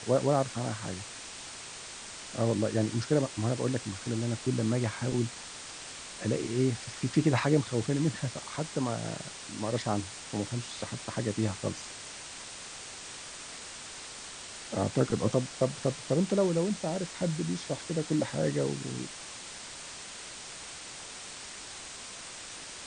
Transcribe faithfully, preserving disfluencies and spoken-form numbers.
و ولا أعرف عنها حاجة. آه والله، يعني المشكلة ب ما أنا باقول لك المشكلة إن أنا كل أمّا آجي أحاول ألاقي إيه، في في كده حاجة مخوّفاني منها فحتى ما ما أقراش عنها وما أفهمش حتى حاجة فيها خالص. أعتقد آه، طب طب طب طب أنت لو لو أنت عارف حد بيشرح كده كل حاجة و